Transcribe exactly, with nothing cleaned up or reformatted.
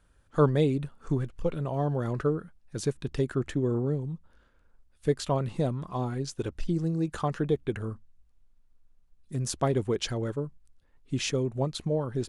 Her maid, who had put an arm round her as if to take her to her room, fixed on him eyes that appealingly contradicted her. In spite of which, however, he showed once more his